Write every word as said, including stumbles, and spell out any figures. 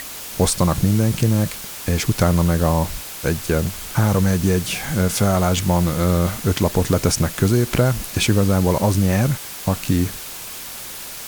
osztanak mindenkinek, és utána meg a, egy ilyen három egy-egy felállásban öt lapot letesznek középre, és igazából az nyer, aki